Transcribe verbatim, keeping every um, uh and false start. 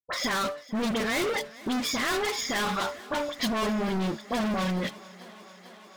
Sa, medren, yesɛa assaɣ akked hormone.